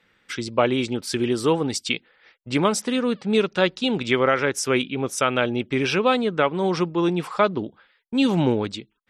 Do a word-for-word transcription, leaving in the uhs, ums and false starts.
болезнью цивилизованности, демонстрирует мир таким, где выражать свои эмоциональные переживания давно уже было не в ходу, не в моде,